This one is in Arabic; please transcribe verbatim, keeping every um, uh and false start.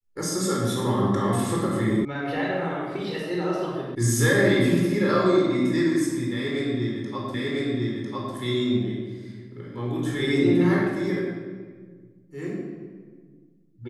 بس اسأل بسرعة، انت عارف تفكر في ايه؟ ما مش عارف، انا ما فيش اسئله اصلا في ال... ازاي في كتير قوي، بيتلبس، بيتعمل، بي- بيتحط فين، بي- بيتحط فين، بي... موجود فين، في حاجات بيتنهى. كتيرة. ايه؟